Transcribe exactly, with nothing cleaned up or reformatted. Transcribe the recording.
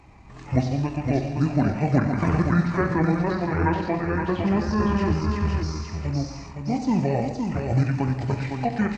まあ、そんなことは根掘り葉掘り語っていきたいと思いますのでよろしくお願いいたします。あのまずはアメリカに来たきっかけ